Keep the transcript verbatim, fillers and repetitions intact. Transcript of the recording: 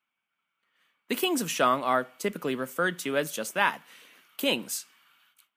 The kings of Shang are typically referred to as just that, kings.